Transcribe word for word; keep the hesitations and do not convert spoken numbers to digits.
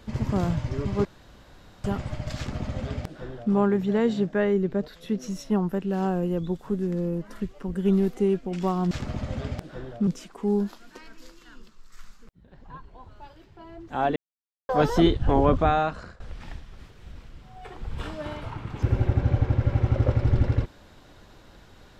Pour, euh, tiens. Bon, le village, il est pas, il est pas tout de suite ici. En fait, là, il y a beaucoup de trucs pour grignoter, pour boire un, un petit coup. Allez, voici, on repart.